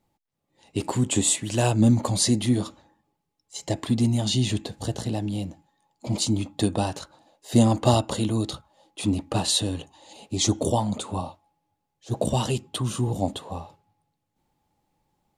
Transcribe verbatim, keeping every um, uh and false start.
Écoute, je suis là, même quand c'est dur. Si t'as plus d'énergie, je te prêterai la mienne. Continue de te battre, fais un pas après l'autre. Tu n'es pas seul, et je crois en toi. Je croirai toujours en toi.